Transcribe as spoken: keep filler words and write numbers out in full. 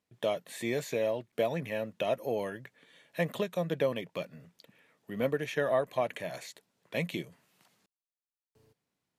dot c s l bellingham dot org and click on the donate button. Remember to share our podcast. Thank you.